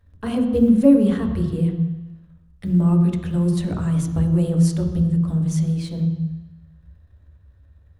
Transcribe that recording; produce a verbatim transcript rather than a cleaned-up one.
I have been very happy here." And Margaret closed her eyes by way of stopping the conversation.